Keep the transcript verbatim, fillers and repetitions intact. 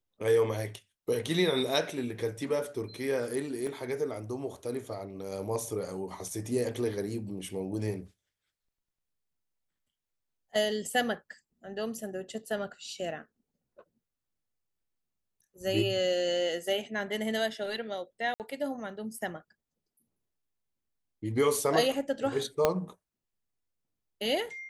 ايوه معاكي. واحكي لي عن الاكل اللي كلتيه بقى في تركيا، ايه ال- ايه الحاجات اللي عندهم مختلفة عن مصر، او حسيتيه اكل غريب مش موجود هنا؟ السمك، عندهم سندوتشات سمك في الشارع. زي دي زي احنا عندنا هنا بقى شاورما وبتاع وكده، هم عندهم سمك. بيبيعوا اي السمك حتة تروح. فريش طاج؟ ايه؟